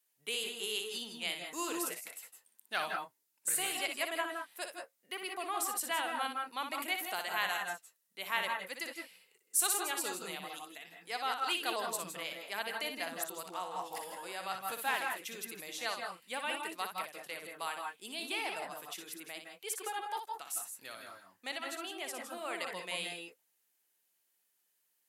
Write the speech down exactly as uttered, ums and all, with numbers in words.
Det är ingen ursäkt. Ja, ja. Säg det, jag menar, för, för det blir på något sätt sådär att man, man bekräftar det här att det här är, vet du, så som jag såg när jag var liten. Jag var lika lång som bred. Jag hade tänder som stod åt alla håll och jag var förfärligt förtjust i mig själv. Jag var inte ett vackert och trevligt barn. Ingen jävel var förtjust i mig. De skulle bara pottas. Ja, ja, ja. Men det var liksom ingen som hörde på mig